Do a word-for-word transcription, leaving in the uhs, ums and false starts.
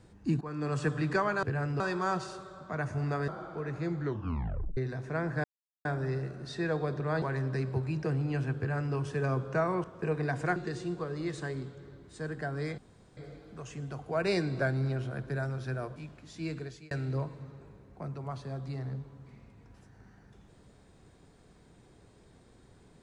Y cuando nos explicaban, esperando además para fundamentar, por ejemplo, que la franja de cero a cuatro años, cuarenta y poquitos niños esperando ser adoptados, pero que en la franja de cinco a diez hay cerca de doscientos cuarenta niños esperando ser adoptados. Y sigue creciendo cuanto más edad tienen.